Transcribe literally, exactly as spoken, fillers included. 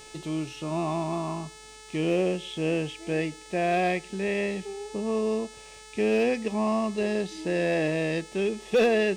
touchant, que ce spectacle est faux, que grande est cette fête.